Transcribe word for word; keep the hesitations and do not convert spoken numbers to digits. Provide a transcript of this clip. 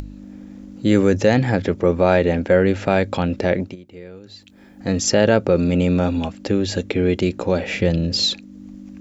You would then have to provide and verify contact details and set up a minimum of two security questions.